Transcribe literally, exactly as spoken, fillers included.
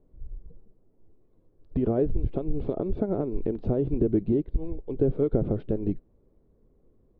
Die Reisen standen von Anfang an im Zeichen der Begegnung und der Völkerverständigung.